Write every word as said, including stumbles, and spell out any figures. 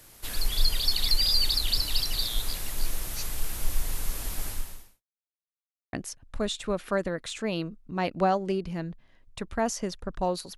Pushed to a further extreme might well lead him to press his proposals